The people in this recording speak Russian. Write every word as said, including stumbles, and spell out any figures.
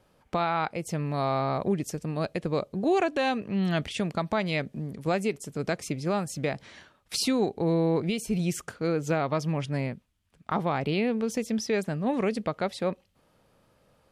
по этим э, улицам этого города. Причем компания, владелец этого такси, взяла на себя всю, э, весь риск за возможные аварии с этим связано. Но вроде пока все